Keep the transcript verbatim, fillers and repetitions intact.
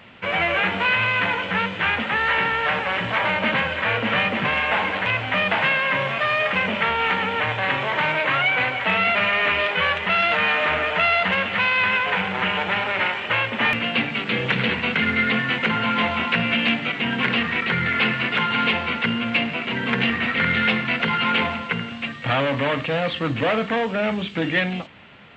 Our broadcast with brighter programs begin